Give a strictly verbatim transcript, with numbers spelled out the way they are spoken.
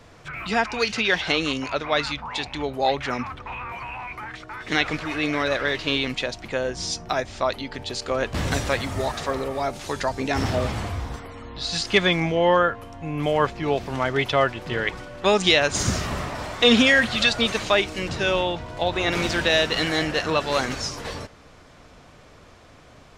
You have to wait till you're hanging, otherwise you just do a wall jump. And I completely ignore that raritanium chest because I thought you could just go ahead. I thought you walked for a little while before dropping down the hole. It's just giving more and more fuel for my retarded theory. Well, yes. And here, you just need to fight until all the enemies are dead, and then the level ends.